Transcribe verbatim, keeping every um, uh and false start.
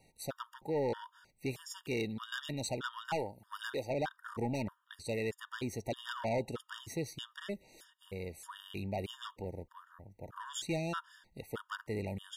tampoco, fíjense que no nos hablamos de algo, ya sabe la rumano, la historia de este país está ligada a otros países siempre, eh, fue invadido por, por, por Rusia, eh, fue parte de la Unión